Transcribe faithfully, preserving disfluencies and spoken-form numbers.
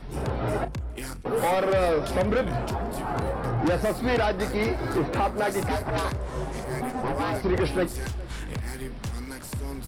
और समृद्ध यशस्वी राज्य की स्थापना की श्री कृष्ण